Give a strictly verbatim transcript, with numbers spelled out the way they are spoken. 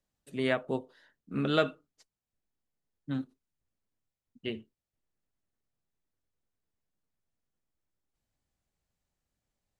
इसलिए आपको मतलब। हम्म। जी।